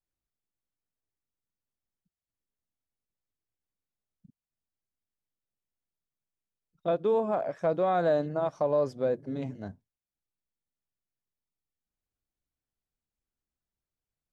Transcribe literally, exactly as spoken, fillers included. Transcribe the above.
خدوها خدوها على انها خلاص بقت مهنة.